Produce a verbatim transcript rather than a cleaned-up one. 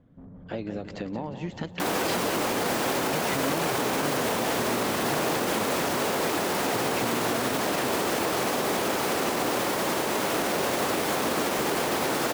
Exactement, juste un tout